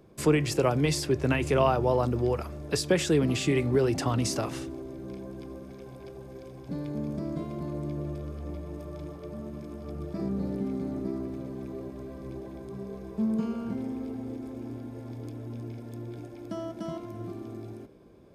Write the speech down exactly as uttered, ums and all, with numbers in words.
Footage that I missed with the naked eye while underwater, especially when you're shooting really tiny stuff.